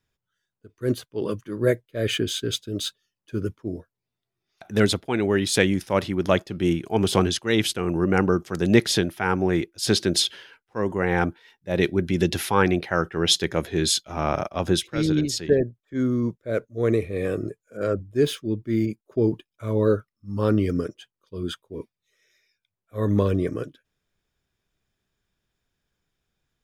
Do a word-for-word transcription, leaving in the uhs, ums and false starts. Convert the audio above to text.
the principle of direct cash assistance to the poor. There's a point where you say you thought he would like to be almost on his gravestone remembered for the Nixon Family Assistance Program, that it would be the defining characteristic of his uh, of his presidency. He said to Pat Moynihan, uh, this will be, quote, our monument, close quote, our monument.